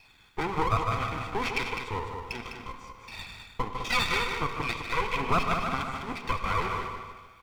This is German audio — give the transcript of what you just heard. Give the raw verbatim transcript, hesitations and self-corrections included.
Und hier wird natürlich auch